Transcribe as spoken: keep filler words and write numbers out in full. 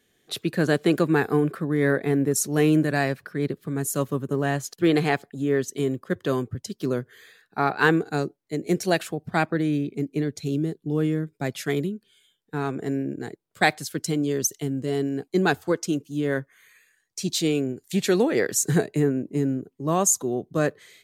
because I think of my own career and this lane that I have created for myself over the last three and a half years in crypto in particular. Uh, I'm a, an intellectual property and entertainment lawyer by training, um, and I practiced for ten years. And then in my fourteenth year, teaching future lawyers in, in law school. But